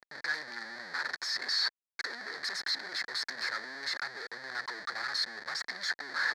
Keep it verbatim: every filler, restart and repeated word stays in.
Narcis, ten věc příliš ostýchavý, než aby o nějakou krásnou pastýřku